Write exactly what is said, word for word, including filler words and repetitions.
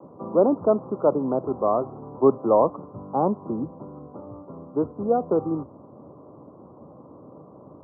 When it comes to cutting metal bars, wood blocks and sheets, the C R thirteen